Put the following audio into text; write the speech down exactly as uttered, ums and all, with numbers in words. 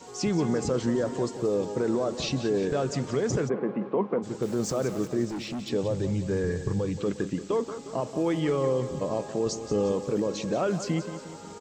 Sigur, mesajul ei a fost preluat și de, de alți influenceri de pe TikTok, pentru că dânsa are vreo treizeci și ceva de mii de urmăritori pe TikTok. Apoi a fost preluat și de alții.